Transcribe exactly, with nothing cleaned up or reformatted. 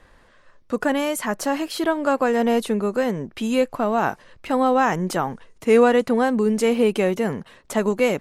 북한의 사 차 핵실험과 관련해 중국은 비핵화와 평화와 안정, 대화를 통한 문제 해결 등 자국의